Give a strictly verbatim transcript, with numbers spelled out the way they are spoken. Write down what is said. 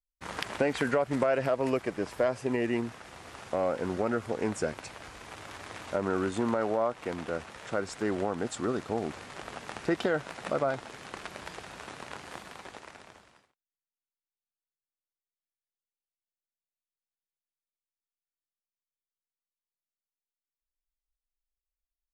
Thanks for dropping by to have a look at this fascinating uh, and wonderful insect. I'm going to resume my walk and uh, try to stay warm. It's really cold. Take care. Bye-bye.